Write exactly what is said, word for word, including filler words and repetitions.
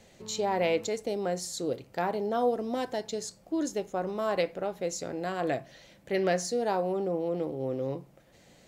și ale acestei măsuri, care n-au urmat acest curs de formare profesională prin măsura unu unu unu,